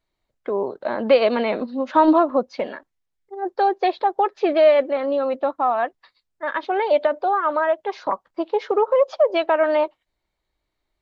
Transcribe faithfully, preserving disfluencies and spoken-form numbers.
একটু আহ, দে মানে সম্ভব হচ্ছে না। আহ, তো চেষ্টা করছি যে নে- নিয়মিত হওয়ার। আহ, আসলে এটা তো আমার একটা শখ থেকে শুরু হয়েছে, যে কারণে